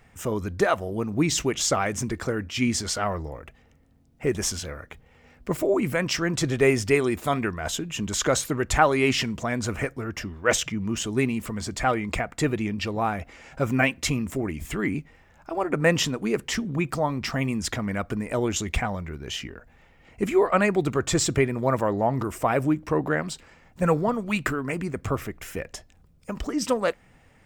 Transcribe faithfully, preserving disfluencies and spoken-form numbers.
foe the devil when we switch sides and declare Jesus our Lord. Hey, this is Eric. Before we venture into today's Daily Thunder message and discuss the retaliation plans of Hitler to rescue Mussolini from his Italian captivity in July of nineteen forty-three, I wanted to mention that we have two week-long trainings coming up in the Ellerslie calendar this year. If you are unable to participate in one of our longer five-week programs, then a one-weeker may be the perfect fit. And please don't let